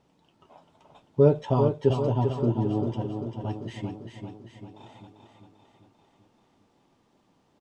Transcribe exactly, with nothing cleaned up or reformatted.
Worked hard just to have food and water, like the sheep.